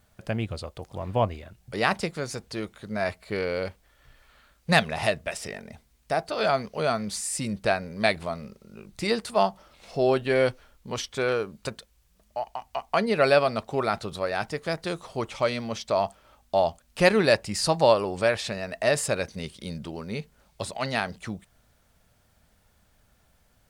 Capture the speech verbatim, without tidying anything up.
Nem igazatok van, van ilyen. A játékvezetőknek ö, nem lehet beszélni. Tehát olyan, olyan szinten meg van tiltva, hogy ö, most ö, tehát a, a, annyira le vannak korlátozva a játékvezetők, hogy ha én most a, a kerületi szavaló versenyen el szeretnék indulni, az anyám tyúk